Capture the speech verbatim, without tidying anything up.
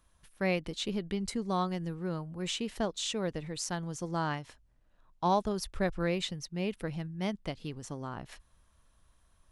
afraid that she had been too long in the room where she felt sure that her son was alive. All those preparations made for him meant that he was alive.